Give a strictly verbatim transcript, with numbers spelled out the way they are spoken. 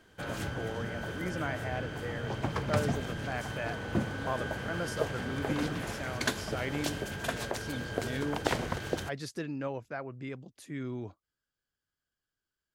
twenty-four, and the reason I had it there is because of the fact that while the premise of the movie sounds exciting and it seems new, I just didn't know if that would be able to